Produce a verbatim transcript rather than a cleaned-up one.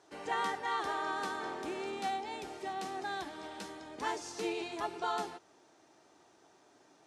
있잖아, 위에 있잖아. 다시 한번